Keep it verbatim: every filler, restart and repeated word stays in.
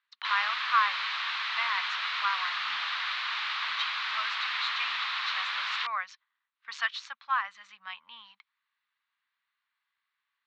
piled high with bags of flour and meal, which he proposed to exchange at the Cheslow stores for such supplies as he might need.